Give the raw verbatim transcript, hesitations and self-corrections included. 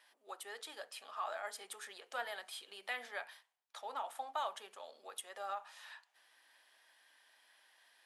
我觉得这个挺好的，而且就是也锻炼了体力。但是头脑风暴这种，我觉得